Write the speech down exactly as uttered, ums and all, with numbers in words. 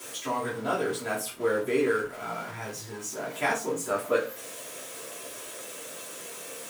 stronger than others, and that's where Vader uh, has his uh, castle and stuff. But